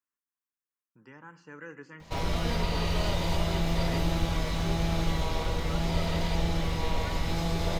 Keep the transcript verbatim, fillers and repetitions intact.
There are several recent